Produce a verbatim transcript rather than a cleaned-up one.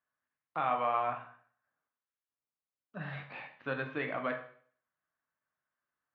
Aber so deswegen, aber